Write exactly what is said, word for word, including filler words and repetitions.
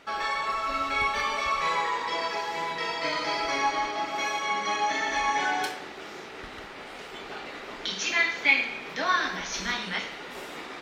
いちばん線ドアが閉まります。